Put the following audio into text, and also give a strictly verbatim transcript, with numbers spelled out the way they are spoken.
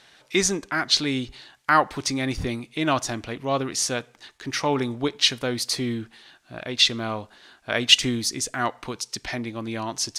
isn't actually outputting anything in our template. Rather, it's uh, controlling which of those two uh, H T M L uh, H twos is output depending on the answer